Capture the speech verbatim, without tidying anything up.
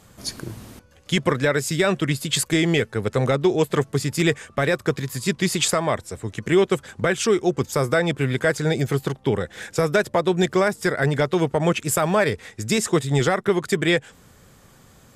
Кипр для россиян – туристическая Мекка. В этом году остров посетили порядка тридцати тысяч самарцев. У киприотов большой опыт в создании привлекательной инфраструктуры. Создать подобный кластер они готовы помочь и Самаре. Здесь, хоть и не жарко в октябре,